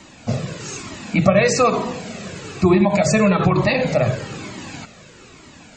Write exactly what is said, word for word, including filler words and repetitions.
Y para eso tuvimos que hacer un aporte extra.